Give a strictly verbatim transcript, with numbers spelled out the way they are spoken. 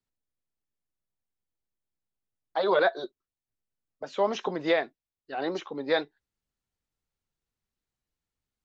ايوه، لا بس هو مش كوميديان. يعني ايه مش كوميديان؟